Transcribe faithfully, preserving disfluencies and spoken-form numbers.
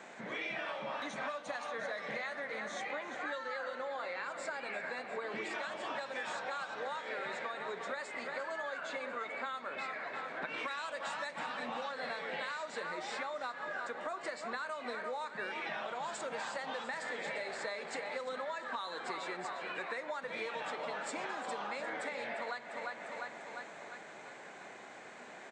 These protesters are gathered in Springfield, Illinois, outside an event where Wisconsin Governor Scott Walker is going to address the Illinois Chamber of Commerce. A crowd expected to be more than a thousand has shown up to protest not only Walker, but also to send a message, they say, to Illinois politicians that they want to be able to continue to maintain collect, collect, collect, collect.